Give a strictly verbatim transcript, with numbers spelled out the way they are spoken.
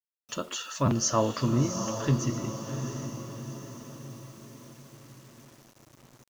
Stadt von São Tomé und Príncipe.